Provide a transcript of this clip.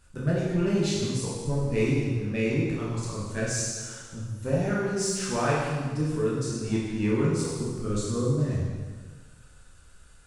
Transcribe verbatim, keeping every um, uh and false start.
The manipulations of Pompey make, I must confess, a very striking difference in the appearance of the personal man.